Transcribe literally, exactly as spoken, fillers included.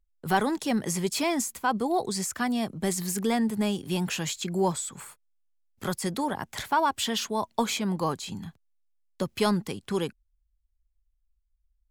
Warunkiem zwycięstwa było uzyskanie bezwzględnej większości głosów. Procedura trwała przeszło osiem godzin. Do piątej tury